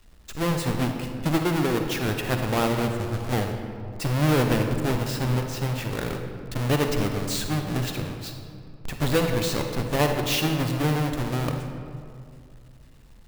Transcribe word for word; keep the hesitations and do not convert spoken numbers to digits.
Twice a week did the little old church half a mile away from her home, to kneel there before the sunlit sanctuary, to meditate on sweet mysteries, to present herself to that which she was yearning to love.